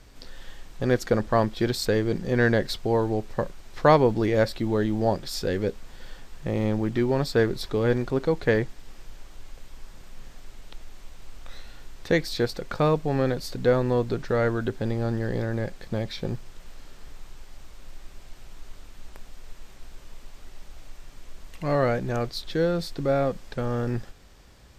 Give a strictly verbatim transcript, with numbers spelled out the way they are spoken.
and it's going to prompt you to save it. Internet Explorer will pr probably ask you where you want to save it, and we do want to save it, so go ahead and click OK. Takes just a couple minutes to download the driver depending on your internet connection. Alright, now it's just about done.